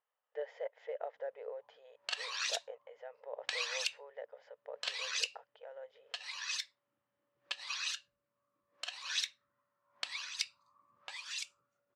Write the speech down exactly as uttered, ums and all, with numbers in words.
The sad fate of W O T is but an example of the woeful lack of support given to archaeology.